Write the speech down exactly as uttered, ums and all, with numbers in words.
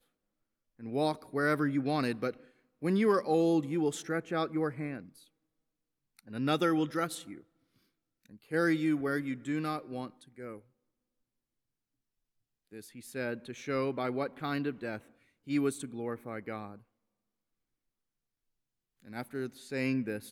and walk wherever you wanted, but when you are old, you will stretch out your hands, and another will dress you and carry you where you do not want to go." This he said to show by what kind of death he was to glorify God. And after saying this,